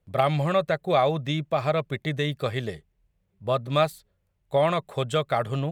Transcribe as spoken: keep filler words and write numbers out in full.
ବ୍ରାହ୍ମଣ ତାକୁ ଆଉ ଦି'ପାହାର ପିଟିଦେଇ କହିଲେ, ବଦମାସ୍, କ'ଣ ଖୋଜ କାଢ଼ୁନୁ ।